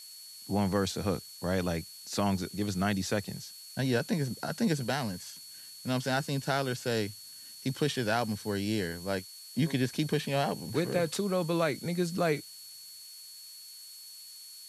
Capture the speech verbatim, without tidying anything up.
one verse a hook, right? Like songs, give us ninety seconds. Uh, yeah, I think it's I think it's balance. You know what I'm saying? I seen Tyler say he pushed his album for a year. Like, you could just keep pushing your album. With that too, though, but like, niggas, like,